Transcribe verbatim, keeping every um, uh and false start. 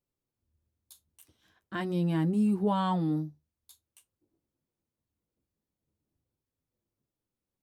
Anyịnya n'ihu anwụ